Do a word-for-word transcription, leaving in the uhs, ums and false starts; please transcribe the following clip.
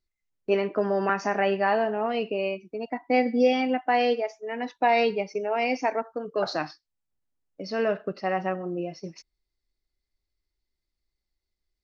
tienen como más arraigado, ¿no? Y que se tiene que hacer bien la paella, si no, no es paella, si no es arroz con cosas. Eso lo escucharás algún día, sí.